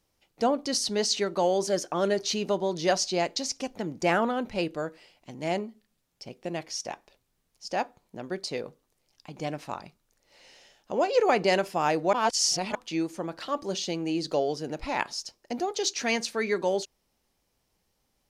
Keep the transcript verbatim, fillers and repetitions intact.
Don't dismiss your goals as unachievable just yet. Just get them down on paper and then take the next step. Step number two, identify. I want you to identify what has stopped you from accomplishing these goals in the past. And don't just transfer your goals